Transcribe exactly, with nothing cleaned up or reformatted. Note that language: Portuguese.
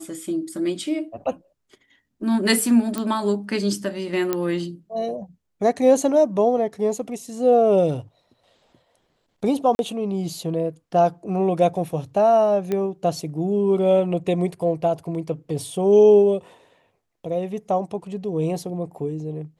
assim, principalmente É pra, no- nesse mundo maluco que a gente tá vivendo hoje. é, pra criança não é bom, né? Criança precisa, principalmente no início, né? Tá num lugar confortável, tá segura, não ter muito contato com muita pessoa, pra evitar um pouco de doença, alguma coisa, né?